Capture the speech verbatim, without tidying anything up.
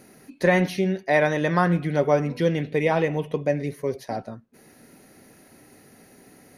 Trenčín era nelle mani di una guarnigione imperiale molto ben rinforzata.